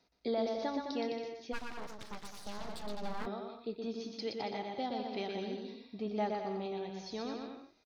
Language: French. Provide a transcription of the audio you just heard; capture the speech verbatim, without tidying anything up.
La cinquième circonscription était située à la périphérie de l'agglomération